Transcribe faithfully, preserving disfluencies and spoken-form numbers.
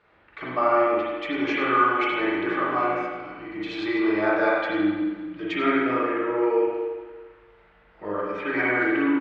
combined to the shorter arms to make a different length. You can just as easily add that to the two hundred millimeter rule or the three hundred. Do